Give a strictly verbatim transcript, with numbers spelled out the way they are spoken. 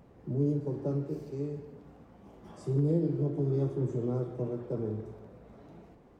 muy importante que sin él no podría funcionar correctamente.